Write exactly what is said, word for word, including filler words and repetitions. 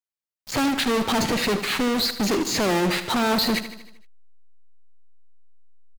Central Pacific force was itself part of